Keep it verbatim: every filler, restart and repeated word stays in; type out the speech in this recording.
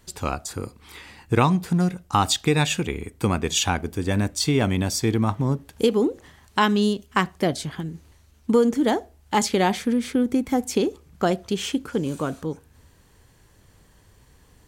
আছো। রংধনুর আজকের আসরে তোমাদের স্বাগত জানাচ্ছি আমি নাসির মাহমুদ এবং আমি আক্তার জাহান। বন্ধুরা, আজকের আসরের শুরুতেই থাকছে কয়েকটি শিক্ষণীয় গল্প।